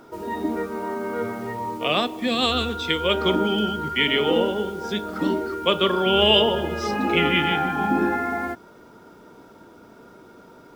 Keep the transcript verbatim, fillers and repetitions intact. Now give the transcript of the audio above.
Опять вокруг березы, как подростки,